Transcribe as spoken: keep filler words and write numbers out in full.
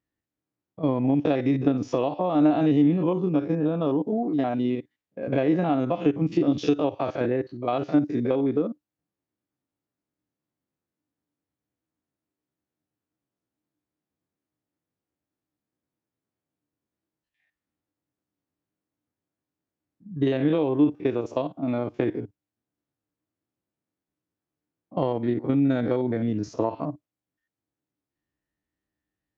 آه، ممتع جدًا الصراحة، أنا أنا يهمني برضه المكان اللي أنا أروحه يعني بعيدًا عن البحر يكون فيه أنشطة وحفلات وعارفة أنتِ الجو ده؟ بيعملوا عروض كده صح؟ أنا فاكر. آه، بيكون جو جميل الصراحة.